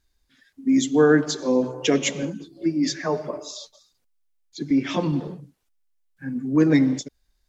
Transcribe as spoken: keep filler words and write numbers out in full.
these words of judgment, please help us to be humble and willing to